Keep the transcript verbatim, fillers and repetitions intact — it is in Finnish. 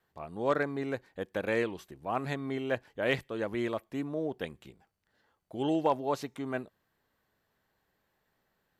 nuoremmille että reilusti vanhemmille ja ehtoja viilattiin muutenkin. Kuluva vuosikymmen